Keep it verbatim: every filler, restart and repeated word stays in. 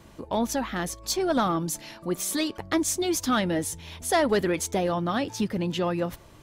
also has two alarms with sleep and snooze timers, so whether it's day or night you can enjoy your